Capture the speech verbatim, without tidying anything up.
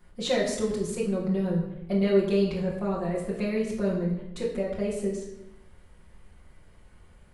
The sheriff's daughter signalled no, and no again to her father as the various bowmen took their places.